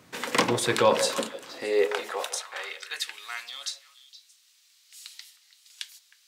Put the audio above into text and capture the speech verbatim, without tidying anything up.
I've also got here, you've got a little lanyard.